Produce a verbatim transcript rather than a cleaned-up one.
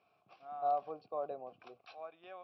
Full squad है mostly. और ये